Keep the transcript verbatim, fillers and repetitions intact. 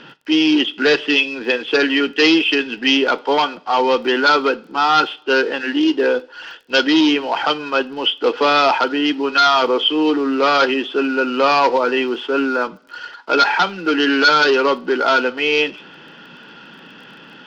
Peace, blessings, and salutations be upon our beloved Master and Leader, Nabi Muhammad Mustafa Habibuna Rasulullah sallallahu alayhi wasallam. Alhamdulillahi Rabbil Alameen.